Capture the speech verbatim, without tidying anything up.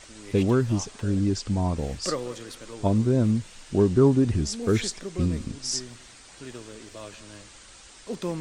They were his earliest models. On them were builded his first themes.